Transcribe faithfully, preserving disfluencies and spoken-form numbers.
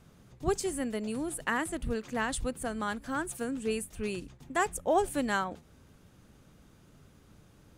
which is in the news as it will clash with Salman Khan's film Race three. That's all for now.